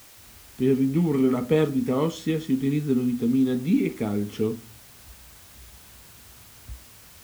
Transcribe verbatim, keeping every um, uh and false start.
Per ridurre la perdita ossea si utilizzano vitamina D e calcio.